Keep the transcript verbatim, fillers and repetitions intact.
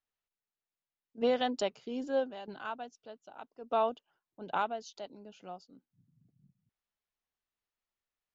Während der Krise werden Arbeitsplätze abgebaut und Arbeitsstätten geschlossen.